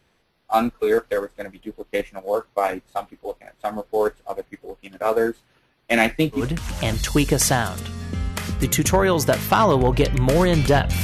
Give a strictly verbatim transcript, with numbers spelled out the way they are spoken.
unclear if there was going to be duplication of work by some people looking at some reports, other people looking at others. And I think you and tweak a sound. The tutorials that follow will get more in depth